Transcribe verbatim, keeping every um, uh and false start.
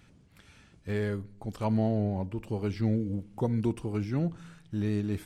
Et contrairement à d'autres régions, ou comme d'autres régions, les, les